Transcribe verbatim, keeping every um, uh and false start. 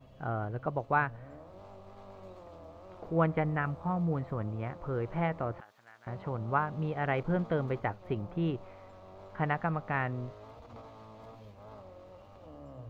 เอ่อแล้วก็บอกว่าควรจะนำข้อมูลส่วนนี้เผยแพร่ต่อสาธารณชนว่ามีอะไรเพิ่มเติมไปจากสิ่งที่คณะกรรมการ